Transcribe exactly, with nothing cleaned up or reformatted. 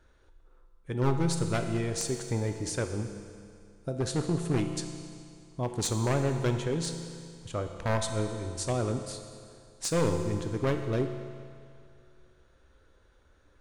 In August of that year sixteen eighty-seven, that this little fleet, after some minor adventures, which I pass over in silence, sailed into the Great Lake.